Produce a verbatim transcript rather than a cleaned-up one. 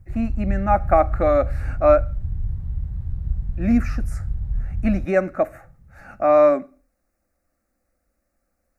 Такие имена, как э, э, Лившиц, Ильенков, э,